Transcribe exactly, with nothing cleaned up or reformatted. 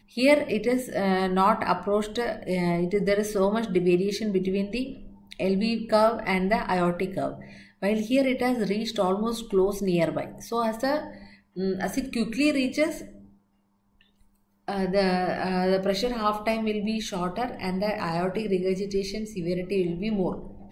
Here it is uh, not approached, uh, it is, there is so much variation between the L V curve and the aortic curve, while here it has reached almost close nearby. So as, a, um, as it quickly reaches, uh, the, uh, the pressure half time will be shorter and the aortic regurgitation severity will be more.